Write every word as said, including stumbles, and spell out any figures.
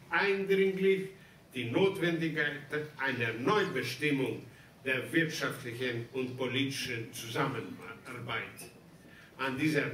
eindringlich die Notwendigkeit einer Neubestimmung der wirtschaftlichen und politischen Zusammenarbeit. An dieser